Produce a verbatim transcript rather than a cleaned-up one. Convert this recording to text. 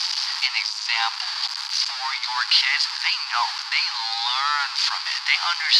an example for your kids, they know, they learn from it, they understand